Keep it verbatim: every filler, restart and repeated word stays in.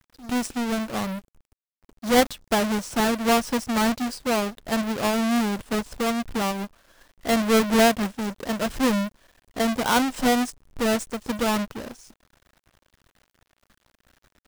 Leslie went on. Yet by his side was his mighty sword, and we all knew it for Throngplow, and were glad of it, and of him, and the unfenced breast of the Dauntless.